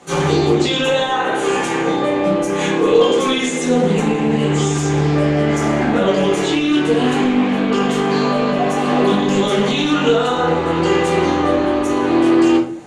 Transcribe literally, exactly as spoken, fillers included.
Would you laugh? Oh, please tell me this. I want you down. I want you love.